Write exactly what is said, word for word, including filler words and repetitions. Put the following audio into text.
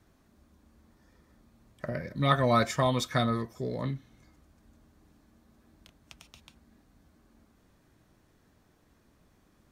Alright, I'm not gonna lie, Trauma's kind of a cool one.